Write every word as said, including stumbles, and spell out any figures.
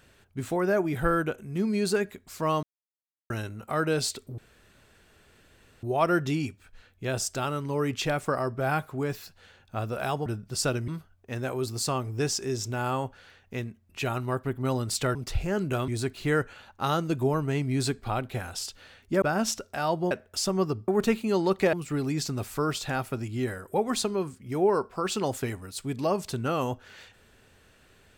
Before that, we heard new music from an artist Waterdeep. Yes, Don and Lori Chaffer are back with uh, the album, The Set of Music, and that was the song This Is Now. And John Mark McMillan started tandem music here on the Gourmet Music Podcast. Yeah, best album. Some of the we're taking a look at albums released in the first half of the year. What were some of your personal favorites? We'd love to know.